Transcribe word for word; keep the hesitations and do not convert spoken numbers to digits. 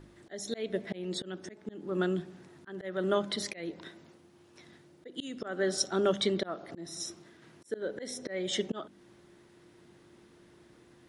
as labour pains on a pregnant woman, and they will not escape. But you, brothers, are not in darkness, so that this day should not